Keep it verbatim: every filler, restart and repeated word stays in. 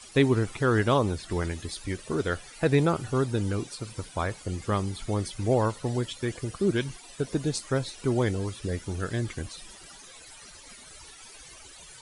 They would have carried on this duenna dispute further, had they not heard the notes of the fife and drums once more, from which they concluded that the distressed duenna was making her entrance.